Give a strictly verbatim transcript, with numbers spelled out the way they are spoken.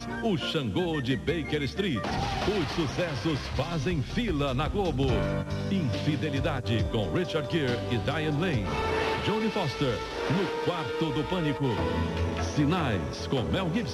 O Xangô de Baker Street. Os sucessos fazem fila na Globo. Infidelidade com Richard Gere e Diane Lane. Jodie Foster, No Quarto do Pânico. Sinais com Mel Gibson.